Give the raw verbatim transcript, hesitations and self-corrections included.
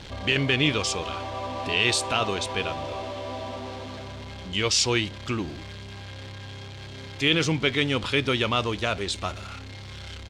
Bienvenido, Sora. Te he estado esperando. Yo soy Clu. Tienes un pequeño objeto llamado llave espada.